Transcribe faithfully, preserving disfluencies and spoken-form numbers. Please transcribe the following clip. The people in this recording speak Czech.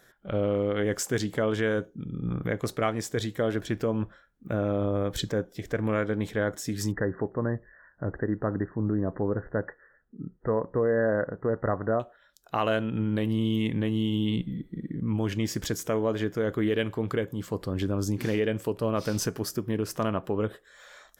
jak jste říkal, že jako správně jste říkal, že při tom, při těch termojaderných reakcích vznikají fotony, které pak difundují na povrch, tak to, to, je, to je pravda, ale není, není možný si představovat, že to je jako jeden konkrétní foton, že tam vznikne jeden foton a ten se postupně dostane na povrch.